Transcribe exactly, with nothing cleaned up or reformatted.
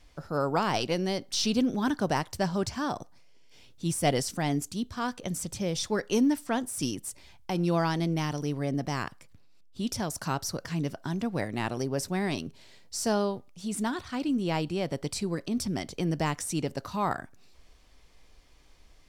her a ride and that she didn't want to go back to the hotel. He said his friends Deepak and Satish were in the front seats and Joran and Natalie were in the back. He tells cops what kind of underwear Natalie was wearing, so he's not hiding the idea that the two were intimate in the back seat of the car.